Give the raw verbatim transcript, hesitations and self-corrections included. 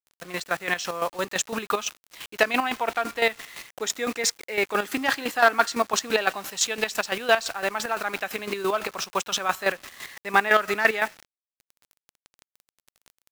administraciones o, o entes públicos. Y también una importante cuestión que es eh, con el fin de agilizar al máximo posible la concesión de estas ayudas, además de la tramitación individual, que por supuesto se va a hacer de manera ordinaria,